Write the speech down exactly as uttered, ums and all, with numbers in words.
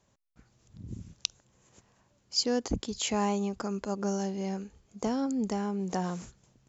все таки чайником по голове дам дам да